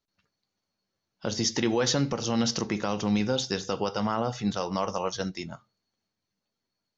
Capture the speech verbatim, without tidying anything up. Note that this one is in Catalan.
Es distribueixen per zones tropicals humides des de Guatemala fins al nord de l'Argentina.